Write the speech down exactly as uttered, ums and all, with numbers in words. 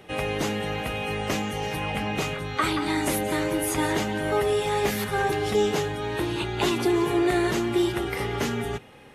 Una stanza buia e fogli ed una piccola